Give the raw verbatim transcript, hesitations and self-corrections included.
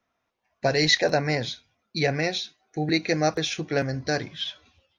Apareix cada mes i, a més, publica mapes suplementaris.